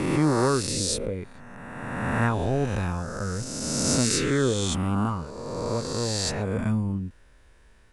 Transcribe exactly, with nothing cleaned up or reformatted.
You are speak. How old thou art, since heroes may not what else have known.